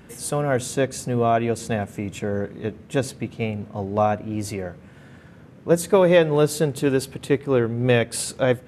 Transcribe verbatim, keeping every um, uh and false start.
Sonar six new audio snap feature, it just became a lot easier. Let's go ahead and listen to this particular mix. I've